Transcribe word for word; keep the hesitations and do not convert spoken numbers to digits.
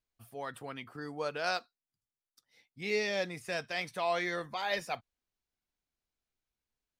four twenty crew, what up? Yeah, and he said, thanks to all your advice. I